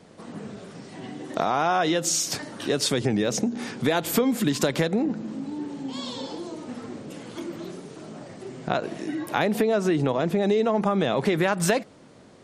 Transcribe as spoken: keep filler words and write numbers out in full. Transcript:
Ah, jetzt, jetzt schwächeln die ersten. Wer hat fünf Lichterketten? Ein Finger sehe ich noch, ein Finger, nee, noch ein paar mehr. Okay, wer hat sechs?